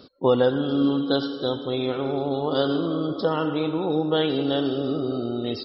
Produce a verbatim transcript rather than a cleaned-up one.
ولن تستطيعوا أن تعدلوا بين النساء